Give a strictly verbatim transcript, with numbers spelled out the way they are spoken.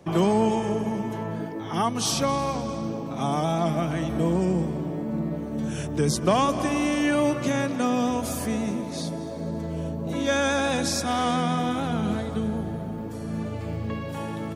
No, I'm sure I know there's nothing you cannot fix. Yes, I